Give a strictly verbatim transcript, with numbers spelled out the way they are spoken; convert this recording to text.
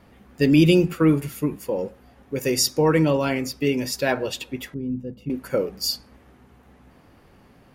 The meeting proved fruitful, with a sporting alliance being established between the two codes.